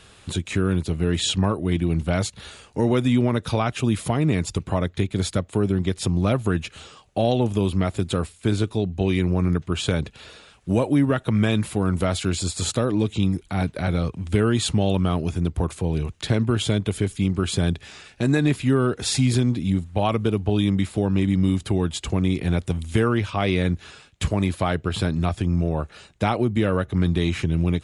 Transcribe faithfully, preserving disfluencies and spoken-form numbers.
secure and it's a very smart way to invest, or whether you want to collaterally finance the product, take it a step further and get some leverage. All of those methods are physical bullion one hundred percent. What we recommend for investors is to start looking at, at a very small amount within the portfolio, ten percent to fifteen percent. And then if you're seasoned, you've bought a bit of bullion before, maybe move towards twenty, and at the very high end, twenty-five percent, nothing more. That would be our recommendation. And when it